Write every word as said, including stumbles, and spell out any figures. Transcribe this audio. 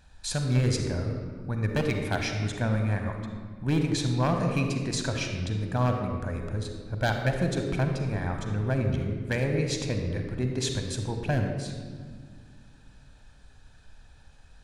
Some years ago, when the bedding fashion was going out, reading some rather heated discussions in the gardening papers about methods of planting out and arranging various tender but indispensable plants.